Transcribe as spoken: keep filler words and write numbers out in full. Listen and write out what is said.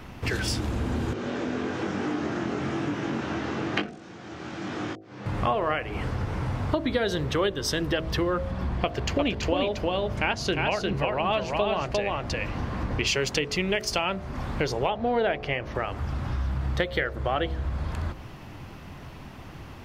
Alrighty, hope you guys enjoyed this in-depth tour of the twenty twelve Aston Martin Mirage Volante. Be sure to stay tuned next time. There's a lot more where that came from. Take care, everybody.